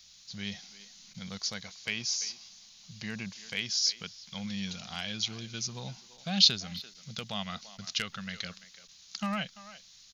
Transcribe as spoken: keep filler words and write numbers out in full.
to be. It looks like a face, a bearded face, but only the eye is really visible. Fascism with Obama, with Joker makeup. Alright.